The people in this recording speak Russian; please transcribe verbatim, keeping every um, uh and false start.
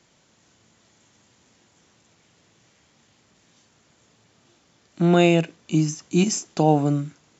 мейр из is town